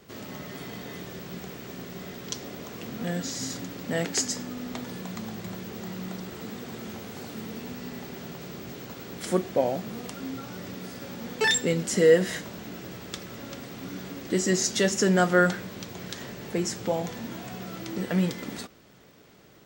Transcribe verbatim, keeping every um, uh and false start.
Yes, next. Football. Inventive. This is just another baseball. I mean,